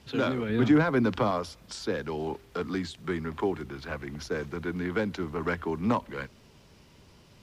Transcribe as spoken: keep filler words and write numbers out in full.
No, way, yeah. But you have in the past said, or at least been reported as having said, that in the event of a record not going